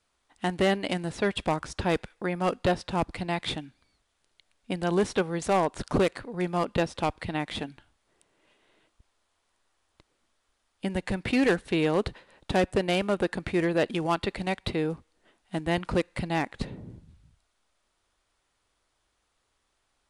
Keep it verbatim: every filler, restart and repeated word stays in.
and then in the search box type Remote Desktop Connection. In the list of results, click Remote Desktop Connection. In the Computer field, type the name of the computer that you want to connect to, and then click Connect.